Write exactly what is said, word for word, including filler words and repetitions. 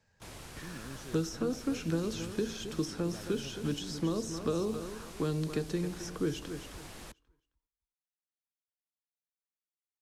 The selfish Welsh fish to sell fish which smells well when getting squished.